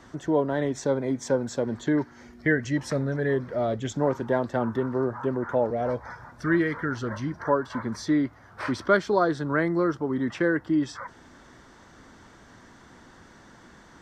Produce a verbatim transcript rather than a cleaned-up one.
two oh nine eight seven eight seven seven two here at Jeeps Unlimited, uh, just north of downtown Denver, Denver, Colorado. Three acres of Jeep parts. You can see we specialize in Wranglers, but we do Cherokees,